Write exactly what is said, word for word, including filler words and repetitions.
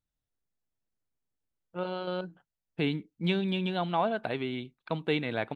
Ờ, thì như như như ông nói đó, tại vì công ty này là công